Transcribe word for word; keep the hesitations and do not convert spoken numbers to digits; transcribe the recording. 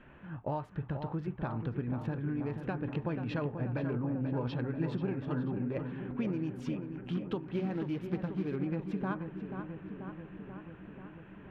Ho aspettato così tanto per iniziare l'università perché poi il liceo è bello lungo, cioè le superiori sono lunghe, quindi inizi tutto pieno di aspettative l'università.